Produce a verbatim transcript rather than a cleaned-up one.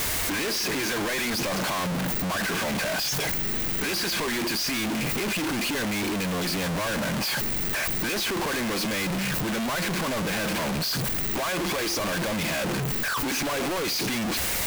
This is a Ratings dot com microphone test. This is for you to see if you could hear me in a noisy environment. This recording was made with the microphone of the headphones while placed on our dummy head, with my voice being